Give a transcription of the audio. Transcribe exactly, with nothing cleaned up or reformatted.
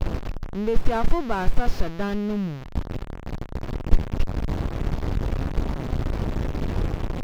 Mbesiafo baasa hyedan no mu.